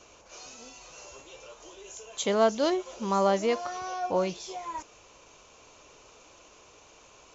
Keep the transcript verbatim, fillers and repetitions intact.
челодой маловек ой